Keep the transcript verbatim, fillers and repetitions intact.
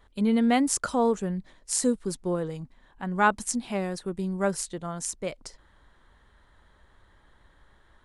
In an immense cauldron, soup was boiling, and rabbits and hares were being roasted on a spit.